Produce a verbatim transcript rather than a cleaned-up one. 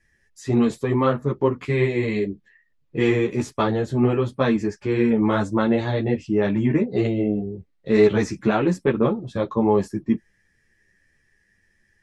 Si no estoy mal, fue porque eh, España es uno de los países que más maneja energía libre, eh, eh, reciclables, perdón, o sea, como este tipo.